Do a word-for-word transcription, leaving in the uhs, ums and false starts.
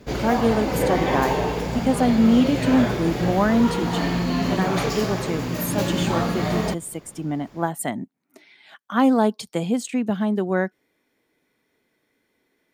Cargill Study Guide because I needed to include more in teaching than I was able to in such a short fifty to sixty minute lesson. I liked the history behind the work